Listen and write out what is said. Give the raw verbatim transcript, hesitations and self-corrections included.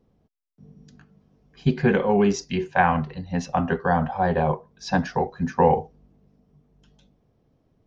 He could always be found in his underground hideout, Central Control.